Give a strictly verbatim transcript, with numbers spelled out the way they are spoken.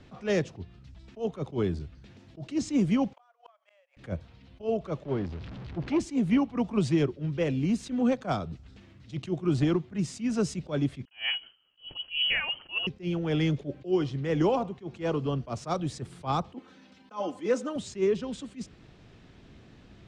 Atlético, pouca coisa. O que serviu para o América? Pouca coisa. O que serviu para o Cruzeiro? Um belíssimo recado de que o Cruzeiro precisa se qualificar. Que tem um elenco hoje melhor do que o que era do ano passado, isso é fato. Talvez não seja o suficiente.